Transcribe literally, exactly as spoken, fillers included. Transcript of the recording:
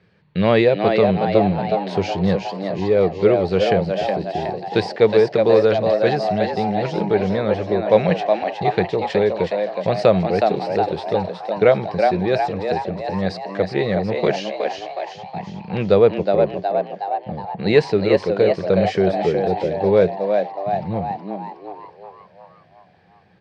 Ну, а я Ну, а я потом потом думаю, думаю, слушай, нет, слушай, нет, я беру, я беру, возвращаем возвращаем чувство чувство. То есть, как бы То есть, это как бы было это даже не с было даже позиции, не с мне деньги позиции, мне нужны деньги были, мне нужны нужно были, было мне нужно помочь, было помочь, и хотел и хотел человека, человека, он сам он сам обратился, да, то есть обратился, он да, то есть он грамотный, с грамотный, с инвестором, кстати, инвестором, у меня есть кстати, у меня есть скопление, ну скопление, хочешь, ну хочешь, ну давай ну давай, попробуем. давай, давай. Вот. Но если Но вдруг если, какая-то если там какая-то еще там еще история, да, то есть история, бывает, бывает, ну, ну,